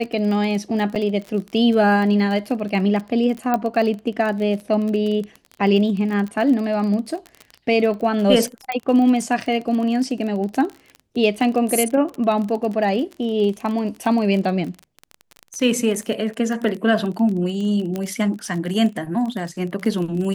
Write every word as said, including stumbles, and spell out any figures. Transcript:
que no es una peli destructiva ni nada de esto, porque a mí las pelis estas apocalípticas de zombies, alienígenas, tal, no me van mucho, pero cuando sí, es... hay como un mensaje de comunión sí que me gustan, y esta en concreto va un poco por ahí y está muy, está muy bien también. Sí, sí, es que, es que esas películas son como muy, muy sangrientas, ¿no? O sea, siento que son muy